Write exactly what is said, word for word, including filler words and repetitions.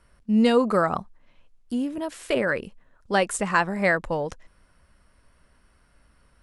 No girl, even a fairy, likes to have her hair pulled.